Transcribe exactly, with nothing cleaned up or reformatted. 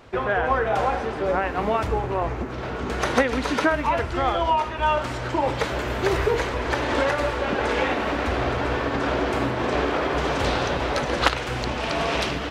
Don't worry, watch this way. Alright, I'm walking slow. Hey, we should try to get across. I'm walking out of school.